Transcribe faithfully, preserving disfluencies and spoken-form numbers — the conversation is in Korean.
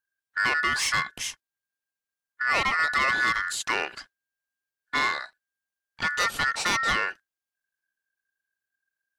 Number six. How do I go ahead and start? Uh, but nothing's up yet.